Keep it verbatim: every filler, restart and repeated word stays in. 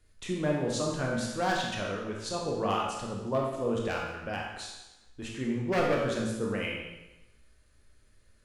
Two men will sometimes thrash each other with supple rods till the blood flows down their backs. The streaming blood represents the rain.